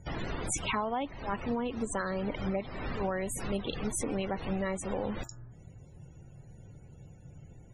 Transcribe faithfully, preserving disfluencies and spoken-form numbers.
Its cow-like black and white design and red doors make it instantly recognizable.